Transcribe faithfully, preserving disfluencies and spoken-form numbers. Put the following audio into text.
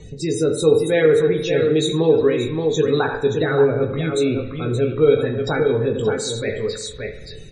It is that so fair a creature, Miss Mowbray, should lack the dower of her beauty, and her birth entitled her to expect.